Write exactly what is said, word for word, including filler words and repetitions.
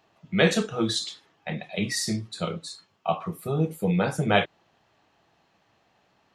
Metapost and asymptotes are preferred for mathematical